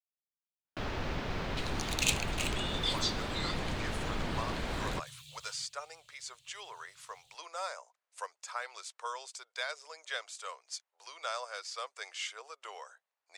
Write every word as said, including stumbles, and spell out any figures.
Plus, we have a gift for the mom in your life with a stunning piece of jewelry from Blue Nile. From timeless pearls to dazzling gemstones, Blue Nile has something she'll adore.